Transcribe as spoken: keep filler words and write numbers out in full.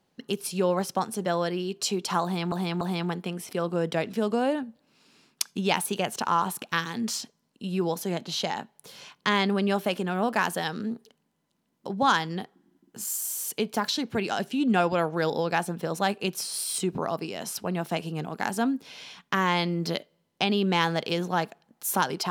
It's your responsibility to tell him, him, him when things feel good, don't feel good. Yes, he gets to ask, and you also get to share. And when you're faking an orgasm, one, it's actually pretty, if you know what a real orgasm feels like, it's super obvious when you're faking an orgasm. And any man that is like slightly